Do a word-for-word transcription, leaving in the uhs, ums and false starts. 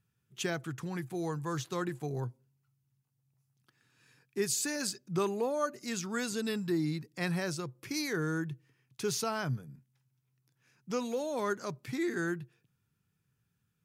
chapter twenty-four and verse thirty-four. It says, the Lord is risen indeed and has appeared to Simon. The Lord appeared